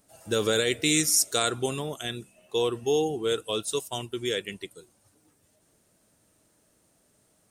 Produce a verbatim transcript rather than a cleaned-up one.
The varieties Carbono and Corbeau were also found to be identical.